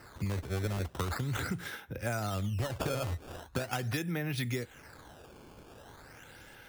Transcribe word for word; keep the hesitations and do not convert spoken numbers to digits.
the most organized person. um, but, uh, but I did manage to get